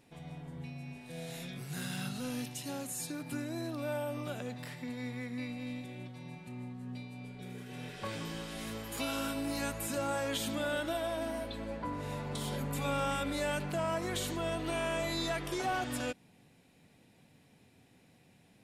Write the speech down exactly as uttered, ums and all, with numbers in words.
Налетять сюди лелеки. Пам'ятаєш мене, чи пам'ятаєш мене, як я тебе?